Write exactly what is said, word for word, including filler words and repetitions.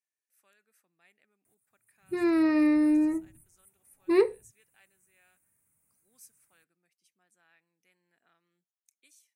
Folge vom Mein M M O-Podcast. Hm. Das ist eine besondere Folge. Hm? Es wird eine sehr große Folge, möchte ich mal sagen. Denn ähm, ich